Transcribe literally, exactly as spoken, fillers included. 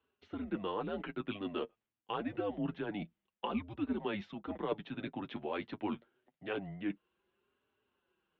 ക്യാൻസറിന്റെ നാലാം ഘട്ടത്തിൽ നിന്ന് അനിത മൂർജാനി അത്ഭുതകരമായി സുഖം പ്രാപിച്ചതിനെ കുറിച്ച് വായിച്ചപ്പോൾ ഞാൻ